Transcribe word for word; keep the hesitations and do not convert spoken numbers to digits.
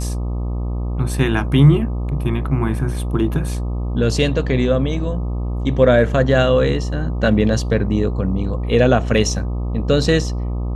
no sé, la piña, que tiene como esas esporitas. Lo siento, querido amigo, y por haber fallado esa, también has perdido conmigo. Era la fresa. Entonces,